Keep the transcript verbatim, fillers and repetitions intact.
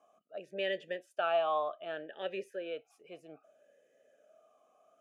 his management style, and obviously it's his